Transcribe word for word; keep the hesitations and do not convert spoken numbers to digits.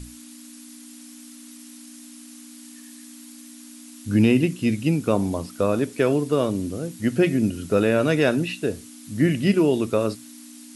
Güneyli Girgin Gammaz Galip Gavur Dağı'nda güpegündüz galeyana gelmiş de Gülgiloğlu Gazi